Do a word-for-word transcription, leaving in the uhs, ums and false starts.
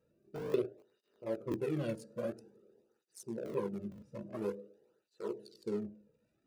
our container is quite smaller than some other soaps, so